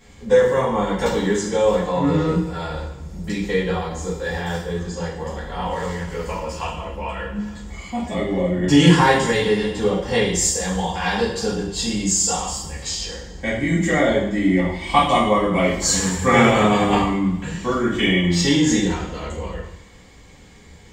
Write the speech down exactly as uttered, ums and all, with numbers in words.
They're from uh, a couple of years ago, like all mm-hmm. the uh, B K dogs that they had. They just like were like, oh, what are we gonna do with all this hot dog water? Hot dog water. Dehydrate it into a paste, and we'll add it to the cheese sauce mixture. Have you tried the hot dog water bites from Burger King? Cheesy hot dog.